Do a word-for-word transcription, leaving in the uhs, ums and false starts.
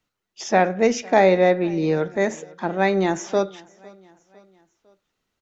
Sardexka erabili ordez arraina zotz